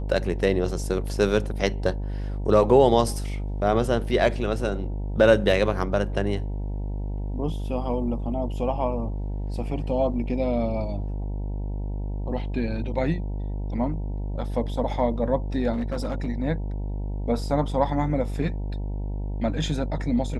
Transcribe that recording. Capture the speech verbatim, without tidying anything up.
اكل تاني مثلا سافرت في حته، ولو جوه مصر فمثلا في اكل مثلا بلد بيعجبك عن بلد تانية؟ بص هقول لك، انا بصراحه سافرت اه قبل كده، رحت دبي. تمام. فبصراحه جربت يعني كذا اكل هناك، بس انا بصراحه مهما لفيت ما لقيتش زي الاكل المصري